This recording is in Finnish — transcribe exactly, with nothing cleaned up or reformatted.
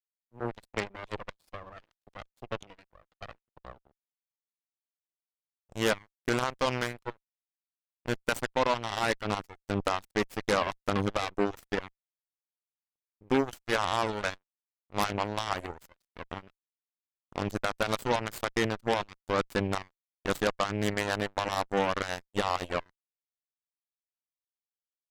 multiplayer seuraan, sitä tuli ja kyllähän ton niinku nyt tässä korona-aikana sitten taas Twitchikin on ottanut hyvää boostia, boostia alle maailmanlaajuisesti. On sitä täällä Suomessakin nyt huomattu, että sinne on, jos jotain nimiä, niin Valavuoreen, Jaajo,